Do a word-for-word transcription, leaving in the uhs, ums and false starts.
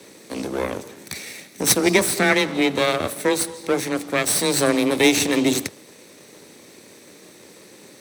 in the world. And so we get started with the first portion of questions on innovation and digital